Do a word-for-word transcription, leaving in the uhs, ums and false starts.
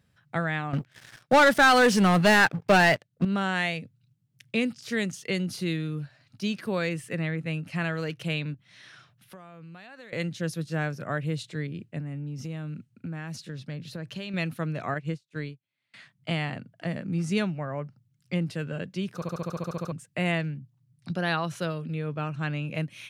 around waterfowlers and all that, but my entrance into decoys and everything kind of really came from my other interest, which I was art history and then museum master's major. So I came in from the art history and uh, museum world into the decoys, and but I also knew about hunting, and